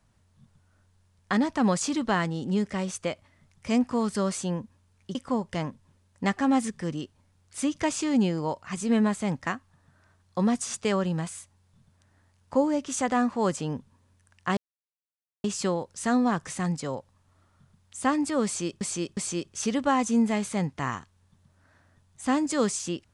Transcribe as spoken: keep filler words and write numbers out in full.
あなたもシルバーに入会して、健康増進、意義貢献、仲間づくり、追加収入を始めませんか？お待ちしております。公益社団法人愛称サンワーク三条、三条市市市シルバー人材センター、三条市